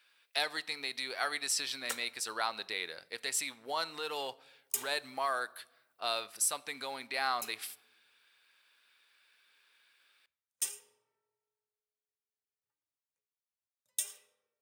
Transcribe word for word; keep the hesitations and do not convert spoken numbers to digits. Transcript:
everything they do, every decision they make is around the data. If they see one little red mark of something going down, they f-